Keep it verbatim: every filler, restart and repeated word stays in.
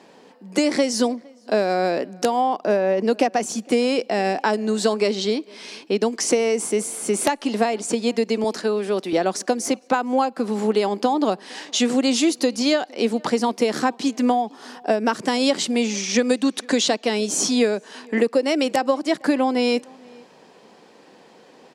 des raisons euh, dans euh, nos capacités euh, à nous engager. Et donc, c'est ça qu'il va essayer de démontrer aujourd'hui. Alors, comme ce n'est pas moi que vous voulez entendre, je voulais juste dire et vous présenter rapidement euh, Martin Hirsch, mais je me doute que chacun ici euh, le connaît. Mais d'abord dire que l'on est